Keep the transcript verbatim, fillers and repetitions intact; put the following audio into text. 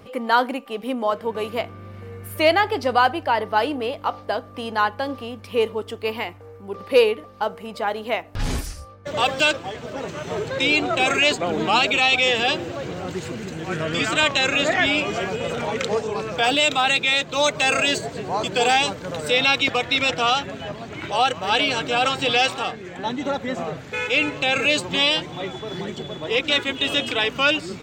एक नागरिक की भी मौत हो गई है। सेना के जवाबी कार्रवाई में अब तक तीन आतंकी ढेर हो चुके हैं। मुठभेड़ अब भी जारी है। अब तक तीन टेररिस्ट मार गिराए गए हैं। तीसरा टेररिस्ट भी पहले मारे गए दो टेररिस्ट की तरह सेना की भर्ती में था और भारी हथियारों से लैस था। इन टेररिस्ट ने ए के फिफ्टी सिक्स राइफल्स